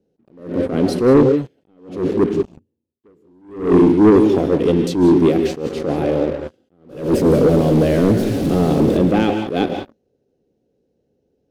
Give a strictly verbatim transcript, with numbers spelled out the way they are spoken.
American Crime Story, which which really really hard into the actual trial and everything that went on there, um, and that that.